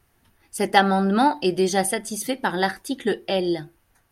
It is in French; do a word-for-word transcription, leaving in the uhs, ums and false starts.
Cet amendement est déjà satisfait par l'article L.